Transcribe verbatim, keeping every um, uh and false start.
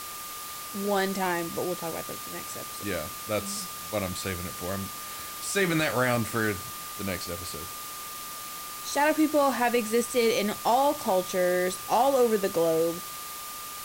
one time, but we'll talk about that in the next episode. Yeah, that's what I'm saving it for. I'm saving that round for the next episode. Shadow people have existed in all cultures, all over the globe.